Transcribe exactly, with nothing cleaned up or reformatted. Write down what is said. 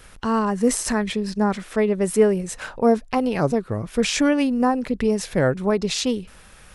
Ah, this time she was not afraid of Azilia's, or of any other girl, for surely none could be as fair and white as she.